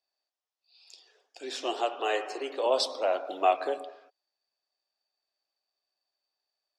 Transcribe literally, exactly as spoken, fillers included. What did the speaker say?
Fryslân hat mei it ryk ôfspraken makke